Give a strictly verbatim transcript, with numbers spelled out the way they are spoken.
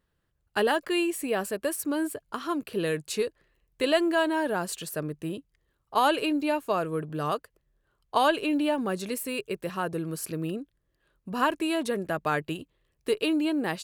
علاقٲیی سیاستَس منٛز اہم کھلٲڑۍ چھِ تلنگانہ راشٹر سمیتی، آل انڈیا فارورڈ بلاک، آل انڈیا مجلس اتحاد المسلمین، بھارتیہ جنتا پارٹی تہٕ انڈین نیشنل کانگریس۔